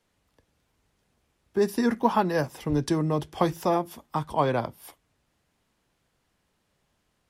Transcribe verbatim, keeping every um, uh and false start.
Beth yw'r gwahaniaeth rhwng y diwrnod poethaf ac oeraf?